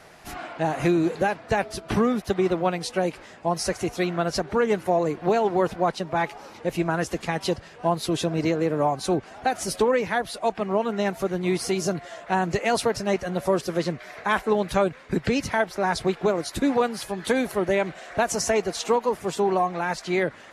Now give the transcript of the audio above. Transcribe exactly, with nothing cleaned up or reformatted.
Uh, who that that proved to be the winning strike on sixty-three minutes. A brilliant volley, well worth watching back if you manage to catch it on social media later on. So that's the story. Harps up and running then for the new season. And elsewhere tonight in the First Division, Athlone Town, who beat Harps last week. Well, it's two wins from two for them. That's a side that struggled for so long last year.